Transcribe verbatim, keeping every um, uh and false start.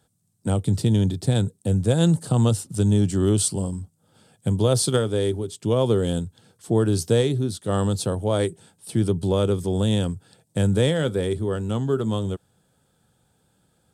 Now continuing to ten, and then cometh the new Jerusalem, and blessed are they which dwell therein, for it is they whose garments are white through the blood of the Lamb, and they are they who are numbered among the